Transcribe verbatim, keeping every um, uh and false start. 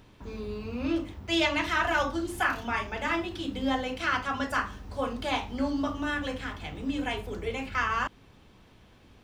อืมเตียงนะคะเราเพิ่งสั่งใหม่มาได้ไม่กี่เดือนเลยค่ะทำมาจากขนแกะนุ่มมากๆเลยค่ะแถมไม่มีไรฝุ่นด้วยนะคะ